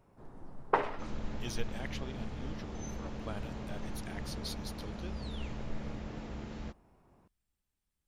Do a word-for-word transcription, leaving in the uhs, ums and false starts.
Is it actually unusual for a planet that its axis is tilted?